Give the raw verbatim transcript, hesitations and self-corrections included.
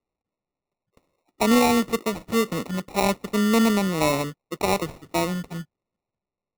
Any eligible student can apply for the minimum loan, regardless of their income.